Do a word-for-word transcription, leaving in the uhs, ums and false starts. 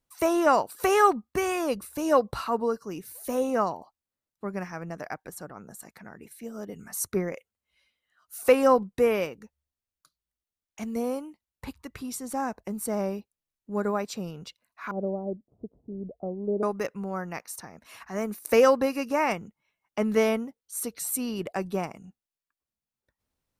Fail. Fail big. Fail publicly. Fail. We're going to have another episode on this. I can already feel it in my spirit. Fail big. And then pick the pieces up and say, what do I change? How do I succeed a little bit more next time? And then fail big again. And then succeed again.